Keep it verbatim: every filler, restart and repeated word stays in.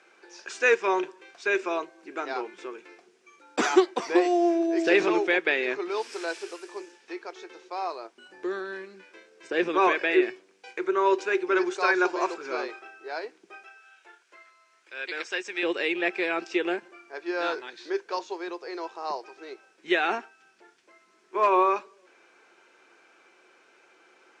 Stefan, Stefan, je bent ja. dom, sorry. Ja, nee, ik Stefan, hoe ver ben je? Ik heb gelul te letten dat ik gewoon dik had zitten falen. Burn. Stefan, hoe ver ben je? Ik, ik ben al twee keer bij de woestijn level afgegaan. Jij? Uh, ik ben nog steeds in wereld één lekker aan het chillen. Heb je ja, nice. Mid-Castle wereld één al gehaald, of niet? Ja. Wow.